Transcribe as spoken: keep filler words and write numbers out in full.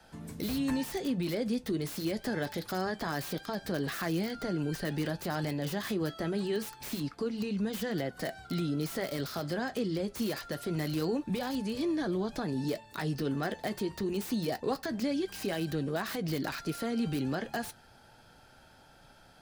لنساء بلاد التونسيات الرقيقات عاشقات الحياة المثابرة على النجاح والتميز في كل المجالات، لنساء الخضراء التي يحتفلن اليوم بعيدهن الوطني عيد المرأة التونسية، وقد لا يكفي عيد واحد للاحتفال بالمرأة